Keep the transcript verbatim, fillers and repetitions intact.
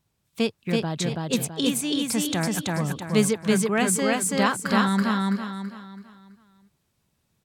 fit your fit budget. Your budget. It's, it's easy, easy to start. To start. Visit visit progressive dot com.